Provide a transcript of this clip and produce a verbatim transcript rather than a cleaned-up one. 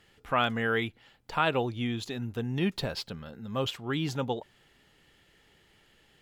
primary title used in the New Testament, the most reasonable.